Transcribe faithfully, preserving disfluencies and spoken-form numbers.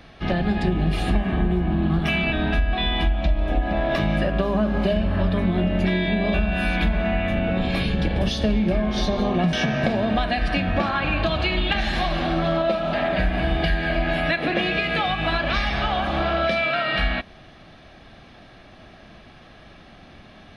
Peine de la forma vedo a deco δωματίο και πως τελειώσω όλα σου πω, μα δεν χτυπάει το τηλέφωνο, με πνίγει το παράπονο.